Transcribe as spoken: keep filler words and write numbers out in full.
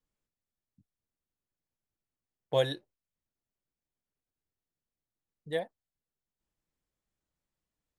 Pol- ¿Ya?